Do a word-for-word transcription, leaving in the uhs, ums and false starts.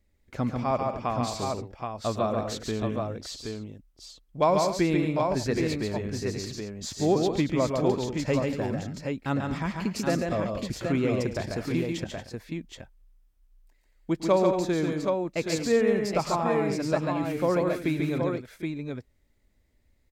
become part and parcel of our experience. Whilst being opposite experiences, sports people are taught to take them and package them up to create a better future. We're told to experience the highs and the euphoric feeling of